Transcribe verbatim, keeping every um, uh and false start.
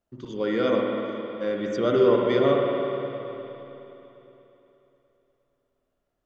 بنت صغيرة آه، بيسيبها له يربيها.